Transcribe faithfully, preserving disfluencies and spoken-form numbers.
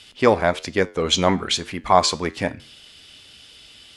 He'll have to get those numbers if he possibly can.